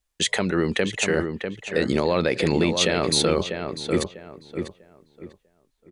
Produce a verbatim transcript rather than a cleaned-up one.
just come to room temperature. Room temperature. And, you know, a lot of that can leach out. So we've